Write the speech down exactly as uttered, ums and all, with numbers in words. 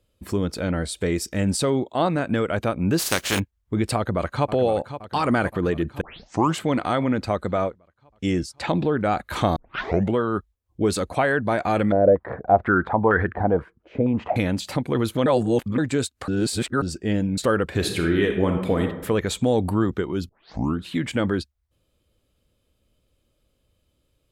influence in our space. And so on that note, I thought in this section, we could talk about a couple, about a couple automatic related things. First one I want to talk about is Tumblr dot com. Tumblr was acquired by Automattic after Tumblr had kind of changed hands. Tumblr was one of the just in startup history at one point. For like a small group, it was huge numbers.